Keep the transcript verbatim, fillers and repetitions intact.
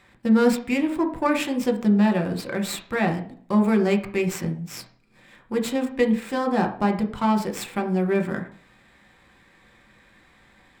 The most beautiful portions of the meadows are spread over lake basins, which have been filled up by deposits from the river.